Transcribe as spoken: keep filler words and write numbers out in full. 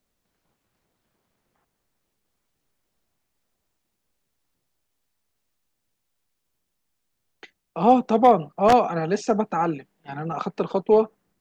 اه طبعا، اه انا لسه بتعلم، يعني انا اخدت الخطوه